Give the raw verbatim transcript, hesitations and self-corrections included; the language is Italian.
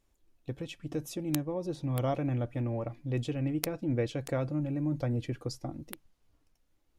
Le precipitazioni nevose sono rare nella pianura, leggere nevicate invece accadono nelle montagne circostanti.